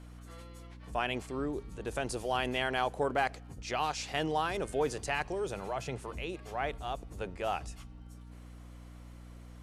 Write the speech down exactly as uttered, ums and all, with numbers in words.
Fighting through the defensive line there now, quarterback Josh Henline avoids the tacklers and rushing for eight right up the gut.